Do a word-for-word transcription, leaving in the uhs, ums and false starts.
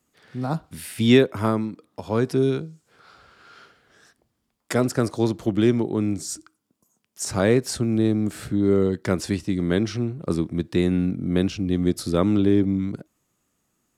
Na? Wir haben heute ganz, ganz große Probleme, uns Zeit zu nehmen für ganz wichtige Menschen, also mit den Menschen, denen wir zusammenleben.